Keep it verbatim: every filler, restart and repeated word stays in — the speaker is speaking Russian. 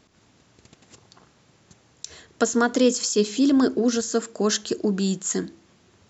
посмотреть все фильмы ужасов кошки убийцы